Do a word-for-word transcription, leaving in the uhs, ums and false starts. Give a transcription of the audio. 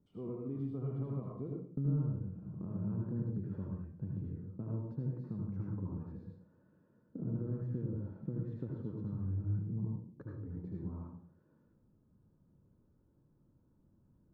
Sort of leaves the hotel doctor? No, I'm going to be fine, thank you. I'll take some tranquilizers. I'm going through a very stressful time and I'm not coping too well.